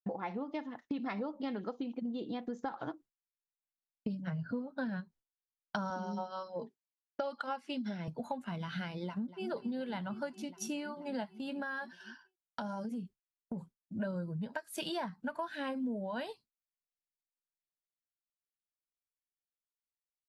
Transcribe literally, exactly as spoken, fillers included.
Bộ hài hước nha, phim hài hước nha, đừng có phim kinh dị nha, tôi sợ lắm. Phim hài hước à? Ờ, ừ. Tôi coi phim hài cũng không phải là hài lắm, ví dụ như là nó hơi chill chill như là phim uh, uh, cái gì cuộc đời của những bác sĩ à, nó có hai mùa ấy.